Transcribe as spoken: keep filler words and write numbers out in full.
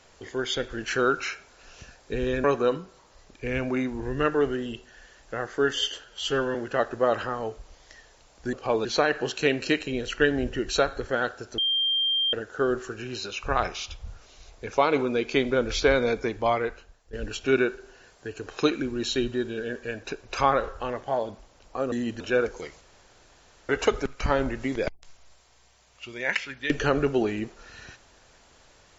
the first century church, and one of them, and we remember the in our first sermon we talked about how the disciples came kicking and screaming to accept the fact that the had occurred for Jesus Christ. And finally, when they came to understand that, they bought it, they understood it, they completely received it, and, and t- taught it unapologetically. But it took the time to do that. So they actually did come to believe